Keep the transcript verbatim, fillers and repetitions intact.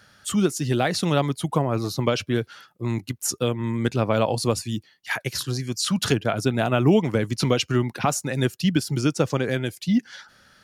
zusätzliche Leistungen damit zukommen. Also zum Beispiel ähm, gibt es ähm, mittlerweile auch sowas wie ja, exklusive Zutritte, also in der analogen Welt, wie zum Beispiel du hast ein N F T, bist ein Besitzer von dem N F T